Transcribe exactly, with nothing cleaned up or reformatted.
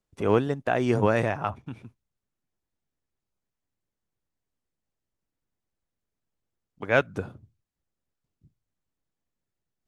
تقول لي انت اي هواية يا عم. بجد.